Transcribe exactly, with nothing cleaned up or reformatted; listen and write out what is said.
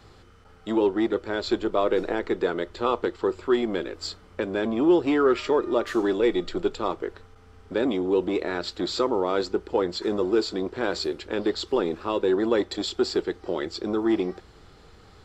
You will read a passage about an academic topic for three minutes, and then you will hear a short lecture related to the topic. Then you will be asked to summarize the points in the listening passage and explain how they relate to specific points in the reading.